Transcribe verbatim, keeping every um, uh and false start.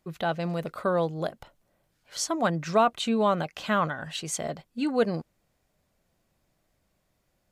of him with a curled lip. If someone dropped you on the counter, she said, you wouldn't.